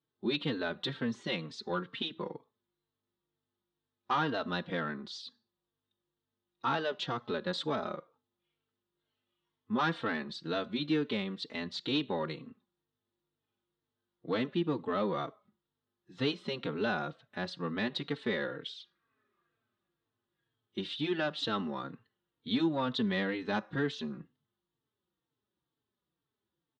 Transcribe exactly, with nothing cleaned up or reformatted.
We can love different things or people. I love my parents. I love chocolate as well. My friends love video games and skateboarding. When people grow up, they think of love as romantic affairs. If you love someone, you want to marry that person.